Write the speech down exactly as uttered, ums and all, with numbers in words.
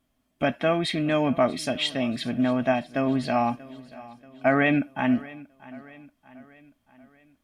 But those who know about such things would know that those are Urim and